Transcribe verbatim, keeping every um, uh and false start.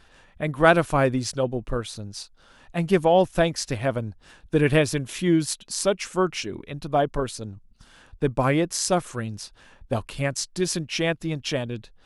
and gratify these noble persons, and give all thanks to heaven that it has infused such virtue into thy person, that by its sufferings thou canst disenchant the enchanted,